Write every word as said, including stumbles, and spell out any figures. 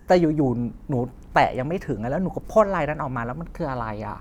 แต่อยู่ๆหนูแตะยังไม่ถึงแล้วหนูก็พ่นลายนั้นออกมาแล้วมันคืออะไรอ่ะ